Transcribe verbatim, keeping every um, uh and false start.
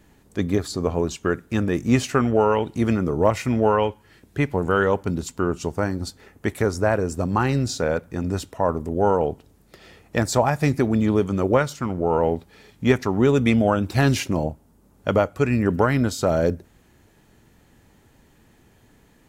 the gifts of the Holy Spirit. In the Eastern world, even in the Russian world, people are very open to spiritual things because that is the mindset in this part of the world. And so I think that when you live in the Western world, you have to really be more intentional about putting your brain aside